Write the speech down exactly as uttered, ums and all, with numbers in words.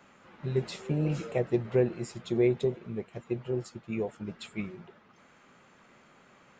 Lichfield Cathedral is situated in the cathedral city of Lichfield.